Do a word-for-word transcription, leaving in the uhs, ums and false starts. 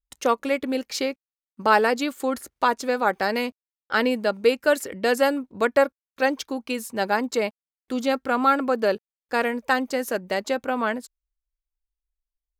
Chocolate milkshake, Balaji foods पाचवे वाटाणे आनी the bakers dozen butter crunch cookies नगांचें तुजें प्रमाण बदल कारण तांचे सद्याचे प्रमाण सोंपिल्लें.